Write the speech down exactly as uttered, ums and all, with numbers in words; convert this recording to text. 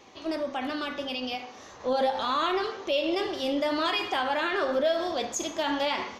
விழிப்புணர்வு பண்ண மாட்டேங்கிறீங்க. ஒரு ஆணும் பெண்ணும் இந்த மாதிரி தவறான உறவு வச்சுருக்காங்க